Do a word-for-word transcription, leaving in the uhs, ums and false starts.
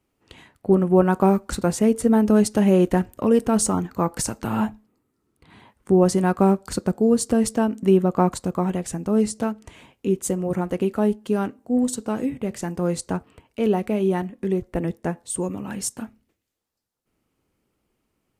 kun vuonna kaksituhattaseitsemäntoista heitä oli tasan kaksisataa. Vuosina kaksituhattakuusitoista kaksituhattakahdeksantoista itsemurhan teki kaikkiaan kuusisataayhdeksäntoista eläkeiän ylittänyttä suomalaista.